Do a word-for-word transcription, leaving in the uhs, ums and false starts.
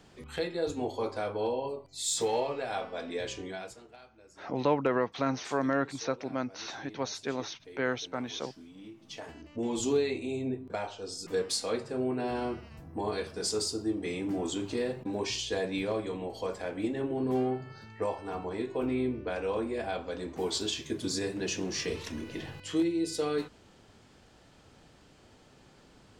خیلی از مخاطبات سوال اولیه‌شون یا اصلا قبل از Although there were plans for American settlement, it was still a spare Spanish zone. موضوع این بخش از وبسایتمونم ما اختصاص دادیم به این موضوع که مشتری‌ها یا مخاطبینمون رو راهنمایی کنیم برای اولین پرسشی که تو ذهنشون شکل میگیره. توی این سایت